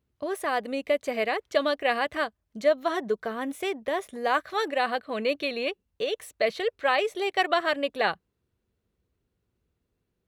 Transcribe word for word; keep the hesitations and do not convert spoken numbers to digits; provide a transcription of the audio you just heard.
उस आदमी का चेहरा चमक रहा था जब वह दुकान से दस लाखवाँ ग्राहक होने के लिए एक स्पेशल प्राइज़ लेकर बाहर निकला।